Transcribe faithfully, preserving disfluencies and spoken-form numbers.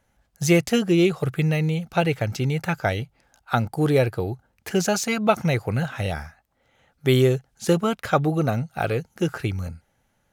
जेथो गैयै हरफिन्नायनि फारिखान्थिनि थाखाय आं कुरियारखौ थोजासे बाख्नायख'नो हाया; बेयो जोबोद खाबुगोनां आरो गोख्रैमोन।